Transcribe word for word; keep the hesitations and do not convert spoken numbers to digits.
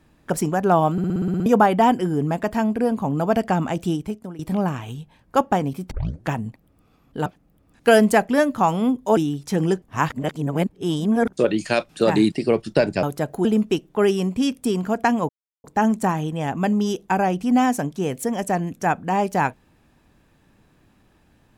กับสิ่งแวดล้อมนโยบายด้านอื่นแม้กระทั่งเรื่องของนวัตกรรม ไอ ที เทคโนโลยีทั้งหลายก็ไปในทิศทางกันเกินจากเรื่องของ โอ ดี เชิงลึกฮะนักอินโนเวชั่นสวัสดีครับสวัสดีที่เคารพทุกท่านครับเราจะคุยโอลิมปิกกรีนที่จีนเขาตั้งอกตั้งใจเนี่ยมันมีอะไรที่น่าสังเกตซึ่งอาจารย์จับได้จาก